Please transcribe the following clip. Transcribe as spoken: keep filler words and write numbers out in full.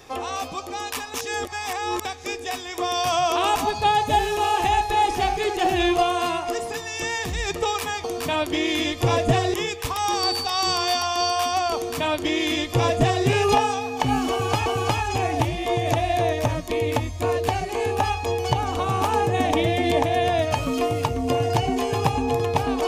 आपका जलसे में है अलग जलवा, आपका जलवा है बेशक जलवा, इसलिए ही तो नबी का जली था साया, नबी का जलवा रही है, नबी का जलवा रही है।